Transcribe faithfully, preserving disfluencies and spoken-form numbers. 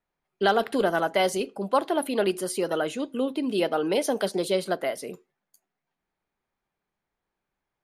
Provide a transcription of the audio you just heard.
La lectura de la tesi comporta la finalització de l'ajut l'últim dia del mes en què es llegeix la tesi.